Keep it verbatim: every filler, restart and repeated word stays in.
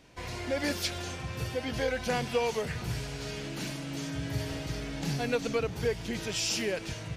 Maybe it's, maybe Vader time's over. I'm nothing but a big piece of shit.